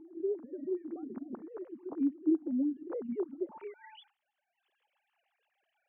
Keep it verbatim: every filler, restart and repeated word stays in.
E fico muito feliz.